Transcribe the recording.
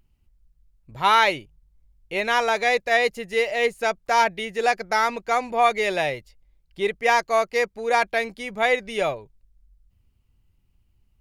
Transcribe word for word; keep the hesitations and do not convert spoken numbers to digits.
भाय, एना लगैत अछि जे एहि सप्ताह डीजलक दाम कम भऽ गेल अछि। कृपया क के पूरा टंकी भरि दियौ।